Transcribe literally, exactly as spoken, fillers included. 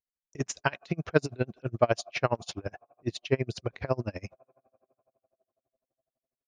Its acting president and vice-chancellor is James McElnay.